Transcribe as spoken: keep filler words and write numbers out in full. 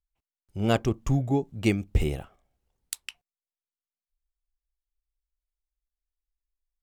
Ng'ato tugo gi mpira.